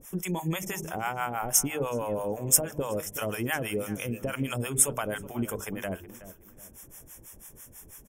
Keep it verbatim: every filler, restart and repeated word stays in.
los últimos meses ha, ha sido un salto extraordinario en, en términos de uso para el público general.